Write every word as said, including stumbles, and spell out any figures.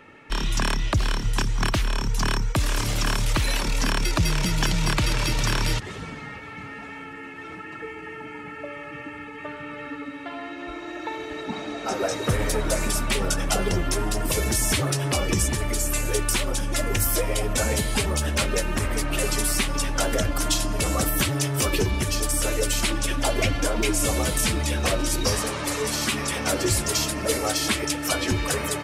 I like red like it's blood. I don't move for the sun. All these niggas think they tough. You a fan, I ain't done. I'm that nigga, can't you see? I got Gucci on my feet. Fuck your bitches, I got street. I got diamonds on my teeth. All these buzzing shit. I just wish you made my shit. Find you crazy.